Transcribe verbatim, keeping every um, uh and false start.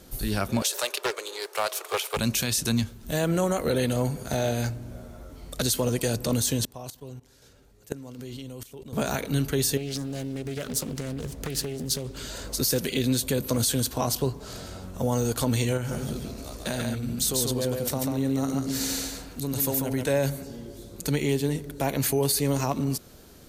Do you have much to think about when you knew Bradford were, were interested in you? Um, no, not really, no. Uh, I just wanted to get it done as soon as possible. I didn't want to be, you know, floating about acting in pre-season and then maybe getting something at the end of pre-season. So, so I said to the agent, just get it done as soon as possible. I wanted to come here, um, so, so I was away with the family and that. I was on the phone every day to my agent, back and forth, seeing what happens.